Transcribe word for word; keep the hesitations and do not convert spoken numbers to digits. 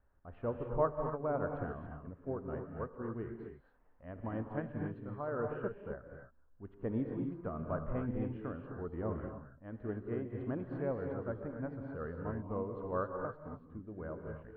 I shall depart for the latter town in a fortnight or three weeks, and my intention is to hire a ship there, which can easily be done by paying the insurance for the owner, and to engage as many sailors as I think necessary among those who are accustomed to the whale fishing.